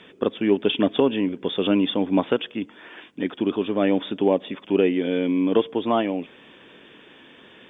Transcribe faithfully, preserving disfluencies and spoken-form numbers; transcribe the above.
pracują też na co dzień, wyposażeni są w maseczki, których używają w sytuacji, w której rozpoznają